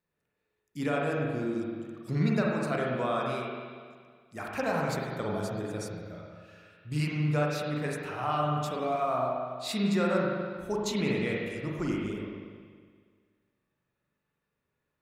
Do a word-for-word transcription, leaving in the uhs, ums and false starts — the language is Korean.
이라는 그 국민당군 사령관이 약탈당하기 시작했다고 말씀드리지 않습니까? 민가 침입해서 다 훔쳐가, 심지어는 호찌민에게 대놓고 얘기해요.